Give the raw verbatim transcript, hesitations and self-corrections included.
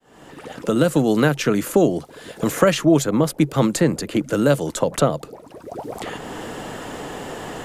The level will naturally fall, and fresh water must be pumped in to keep the level topped up.